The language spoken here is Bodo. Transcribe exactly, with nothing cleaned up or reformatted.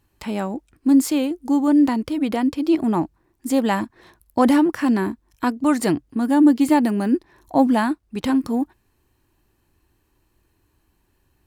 थायाव मोनसे गुबुन दान्थे बिदान्थेनि उनाव, जेब्ला अधाम खानआ आकबरजों मोगा मोगि जादोंमोन, अब्ला बिथांखौ